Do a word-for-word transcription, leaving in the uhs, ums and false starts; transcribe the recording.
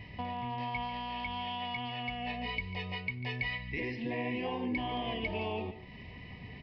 Es Leonardo.